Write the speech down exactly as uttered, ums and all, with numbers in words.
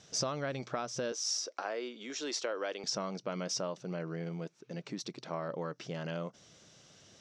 Songwriting process, I usually start writing songs by myself in my room with an acoustic guitar or a piano.